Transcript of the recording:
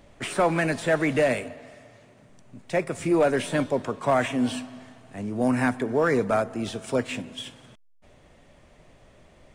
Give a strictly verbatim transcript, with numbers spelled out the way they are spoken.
or so minutes every day. Take a few other simple precautions, and you won't have to worry about these afflictions.